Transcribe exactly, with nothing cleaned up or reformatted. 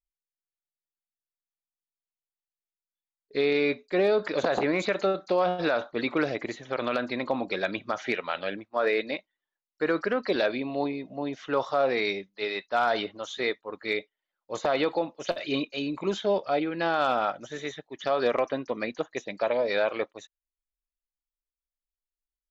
Eh, creo que, o sea, si bien es cierto, todas las películas de Christopher Nolan tienen como que la misma firma, ¿no? El mismo A D N, pero creo que la vi muy, muy floja de, de detalles, no sé, porque, o sea, yo, com- o sea, e, e incluso hay una, no sé si has escuchado de Rotten Tomatoes que se encarga de darle, pues,